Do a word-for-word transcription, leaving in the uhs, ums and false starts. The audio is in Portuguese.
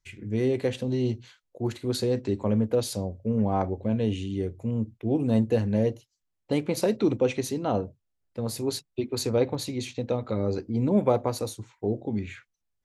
Ver a questão de custo que você vai ter com alimentação, com água, com energia, com tudo, né? Internet. Tem que pensar em tudo, pode esquecer de nada. Então, se você vê que você vai conseguir sustentar uma casa e não vai passar sufoco, bicho,